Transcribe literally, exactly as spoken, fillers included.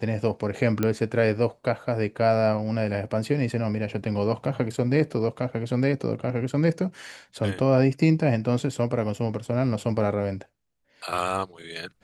tenés dos, por ejemplo, él se trae dos cajas de cada una de las expansiones y dice, no, mira, yo tengo dos cajas que son de esto, dos cajas que son de esto, dos cajas que son de esto, son Sí. todas distintas, entonces son para consumo personal, no son para reventa. Ah, muy bien.